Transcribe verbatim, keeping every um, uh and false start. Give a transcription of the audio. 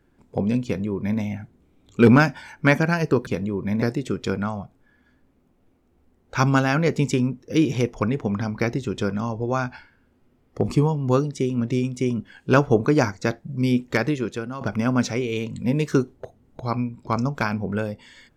ผมยังเขียนอยู่แน่ๆหรือแม้แม้กระทั่งไอ้ตัวเขียนอยู่ใน Gratitude Journal ทำมาแล้วเนี่ยจริงๆไอ้เหตุผลที่ผมทำ Gratitude Journal เพราะว่าผมคิดว่ามันเวิร์กจริงๆมันดีจริงๆแล้วผมก็อยากจะมี Gratitude Journal แบบนี้มาใช้เองนี่นี่คือความความต้องการผมเลย